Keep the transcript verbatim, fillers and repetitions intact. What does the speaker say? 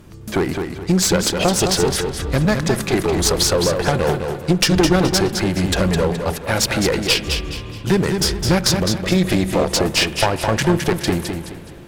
three. Insert positive and negative cables of solar panel into the relative P V terminal of S P H. Limit maximum P V voltage five hundred fifty.